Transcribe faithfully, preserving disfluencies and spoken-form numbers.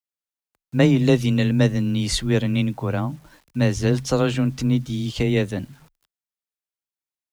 Ma yella d inelmaden n yiswiren ineggura, mazal ttrajun-ten-id yikayaden.